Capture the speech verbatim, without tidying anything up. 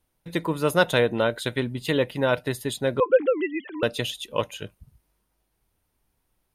Krytyków zaznacza jednak, że wielbiciele kina artystycznego będą mieli czym nacieszyć oczy